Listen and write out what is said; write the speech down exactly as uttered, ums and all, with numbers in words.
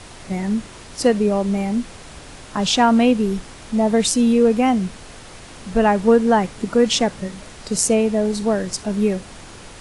"Then," said the old man, "I shall maybe never see you again, but I would like the Good Shepherd to say those words of you."